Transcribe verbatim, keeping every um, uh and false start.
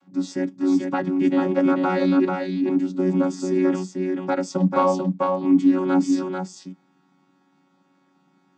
Do certo de Paripiranga na Bahia, onde os dois nasceram, para São Paulo, São Paulo, onde eu nasci, eu nasci.